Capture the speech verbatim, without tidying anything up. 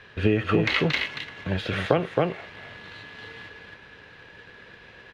vehicle. There's the front, front.